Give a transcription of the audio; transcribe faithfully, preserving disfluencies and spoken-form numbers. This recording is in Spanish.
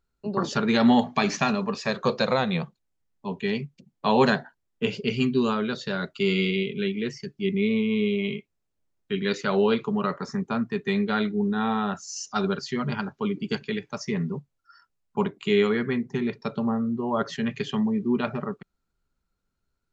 por ser, Duro. digamos, paisano, por ser coterráneo, ¿ok? Ahora, es, es indudable, o sea, que la iglesia tiene, la iglesia o él como representante tenga algunas adversiones a las políticas que él está haciendo, porque obviamente él está tomando acciones que son muy duras de repente